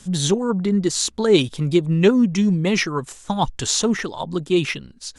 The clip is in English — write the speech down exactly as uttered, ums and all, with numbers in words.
absorbed in display, can give no due measure of thought to social obligations,